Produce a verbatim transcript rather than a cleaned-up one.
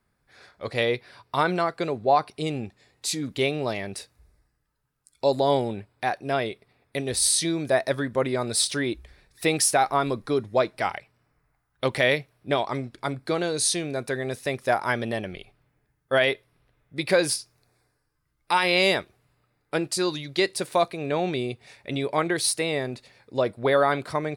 Okay? I'm not going to walk in to gangland alone at night and assume that everybody on the street thinks that I'm a good white guy. Okay? No, I'm I'm going to assume that they're going to think that I'm an enemy. Right? Because I am. Until you get to fucking know me and you understand like where I'm coming